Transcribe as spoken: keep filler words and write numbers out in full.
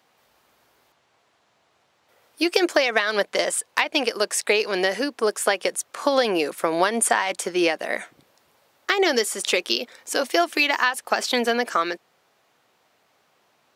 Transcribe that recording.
You can play around with this. I think it looks great when the hoop looks like it's pulling you from one side to the other. I know this is tricky, so feel free to ask questions in the comments.